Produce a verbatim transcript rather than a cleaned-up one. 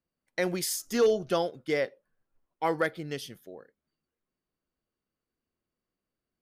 and we still don't get our recognition for it.